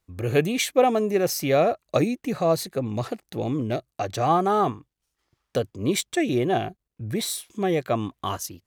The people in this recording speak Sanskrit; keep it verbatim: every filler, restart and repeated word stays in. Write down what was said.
बृहदीश्वरमन्दिरस्य ऐतिहासिकं महत्त्वं न अजानाम्, तत् निश्चयेन विस्मयकम् आसीत्।